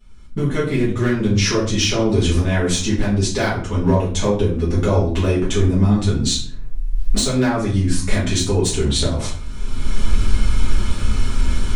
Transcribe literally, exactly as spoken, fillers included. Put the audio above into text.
Mukoki had grinned and shrugged his shoulders with an air of stupendous doubt when Rod had told him that the gold lay between the mountains. So now the youth kept his thoughts to himself.